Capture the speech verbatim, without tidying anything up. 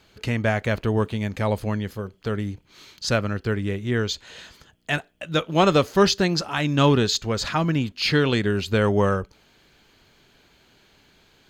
Came back after working in California for thirty-seven or thirty-eight years. And the, one of the first things I noticed was how many cheerleaders there were